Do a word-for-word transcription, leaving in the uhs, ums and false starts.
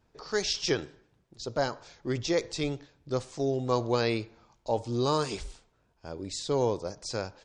Christian. It's about rejecting the former way of life. Uh, we saw that uh,